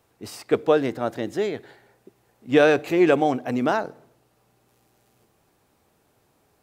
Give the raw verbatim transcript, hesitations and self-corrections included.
Et c'est ce que Paul est en train de dire. Il a créé le monde animal.